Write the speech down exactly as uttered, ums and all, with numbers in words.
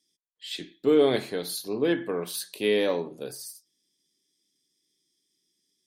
She put on her slippers, scaled the